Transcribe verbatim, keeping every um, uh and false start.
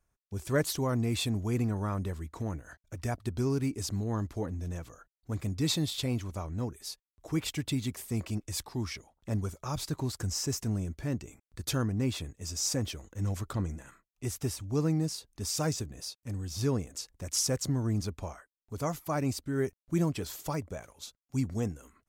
With threats to our nation waiting around every corner, adaptability is more important than ever. When conditions change without notice, quick strategic thinking is crucial. And with obstacles consistently impending, determination is essential in overcoming them. It's this willingness, decisiveness, and resilience that sets Marines apart. With our fighting spirit, we don't just fight battles, we win them.